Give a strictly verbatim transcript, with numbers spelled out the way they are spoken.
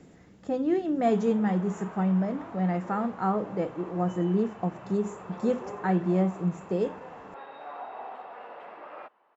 Can you imagine my disappointment when I found out that it was a list of gifts, gift ideas instead?